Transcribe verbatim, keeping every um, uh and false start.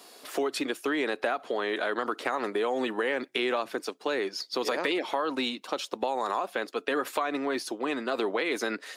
fourteen to three, and at that point, I remember counting, they only ran eight offensive plays. So it's yeah. like they hardly touched the ball on offense, but they were finding ways to win in other ways. And